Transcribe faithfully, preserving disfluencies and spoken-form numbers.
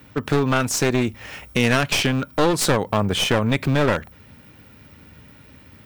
Liverpool, Man City in action. Also on the show, Nick Miller